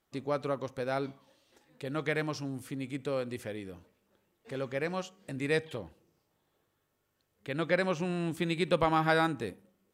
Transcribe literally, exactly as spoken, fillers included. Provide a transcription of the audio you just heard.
veinticuatro a Cospedal que no queremos un finiquito en diferido, que lo queremos en directo, que no queremos un finiquito para más adelante,